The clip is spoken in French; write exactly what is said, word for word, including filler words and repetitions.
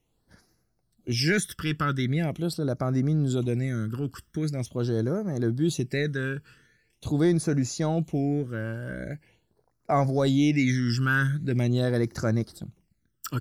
juste pré-pandémie. En plus, là, la pandémie nous a donné un gros coup de pouce dans ce projet-là, mais le but, c'était de trouver une solution pour euh, envoyer des jugements de manière électronique. T'sais. OK.